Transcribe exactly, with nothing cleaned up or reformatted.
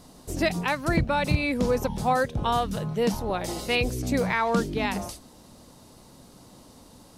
To everybody who is a part of this one, thanks to our guests.